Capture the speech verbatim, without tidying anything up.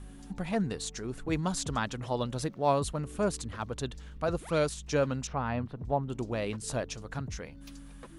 To comprehend this truth, we must imagine Holland as it was when first inhabited by the first German tribes that wandered away in search of a country.